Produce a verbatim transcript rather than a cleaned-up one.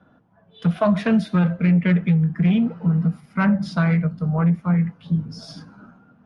The functions were printed in green on the front side of the modified keys.